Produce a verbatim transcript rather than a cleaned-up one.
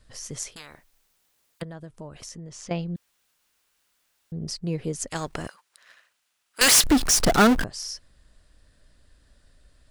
Who's this here? Another voice in the same near his elbow. Who speaks to Uncas?